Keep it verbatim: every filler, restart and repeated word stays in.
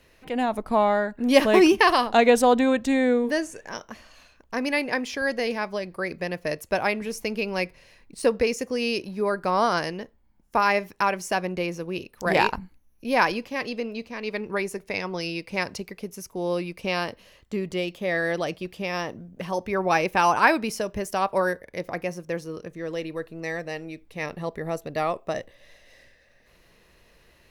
can have a car. Yeah, like, yeah. I guess I'll do it too. This, uh, I mean, I, I'm sure they have like great benefits, but I'm just thinking like, so basically you're gone five out of seven days a week, right? Yeah. Yeah, you can't even you can't even raise a family. You can't take your kids to school. You can't do daycare. Like you can't help your wife out. I would be so pissed off. Or if I guess if there's a, if you're a lady working there, then you can't help your husband out. But